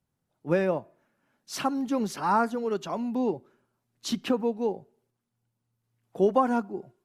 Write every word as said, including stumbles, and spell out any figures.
왜요? 삼중 사중으로 전부 지켜보고 고발하고